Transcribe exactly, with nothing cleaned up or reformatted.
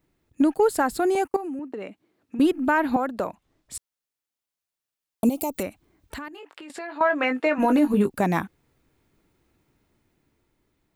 ᱱᱩᱠᱩ ᱥᱟᱥᱚᱱᱤᱭᱟᱹ ᱠᱚ ᱢᱩᱫᱽᱨᱮ ᱢᱤᱫ ᱵᱟᱨ ᱦᱚᱲ ᱫᱚ ᱢᱚᱱᱮ ᱠᱟᱛᱮ ᱛᱷᱟᱹᱱᱤᱛ ᱠᱤᱥᱟᱹᱬ ᱦᱚᱲ ᱢᱮᱱᱛᱮ ᱢᱚᱱᱮ ᱦᱩᱭᱩᱜ ᱠᱟᱱᱟ ᱾